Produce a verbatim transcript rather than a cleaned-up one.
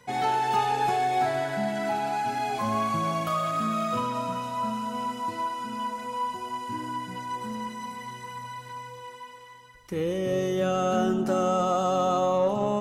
대연다